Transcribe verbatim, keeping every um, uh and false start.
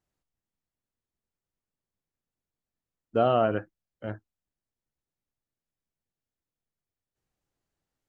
Da hora. É.